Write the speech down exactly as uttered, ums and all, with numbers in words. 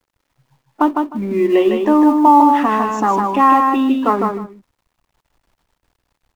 不如你都幫下手加啲句